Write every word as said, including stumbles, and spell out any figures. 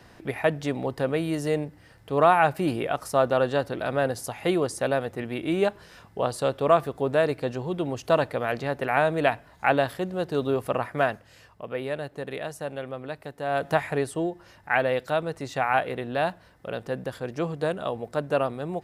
بحج متميز تراعى فيه أقصى درجات الأمان الصحي والسلامة البيئية، وسترافق ذلك جهود مشتركة مع الجهات العاملة على خدمة ضيوف الرحمن. وبيّنت الرئاسة أن المملكة تحرص على إقامة شعائر الله ولم تدخر جهدا أو مقدرا من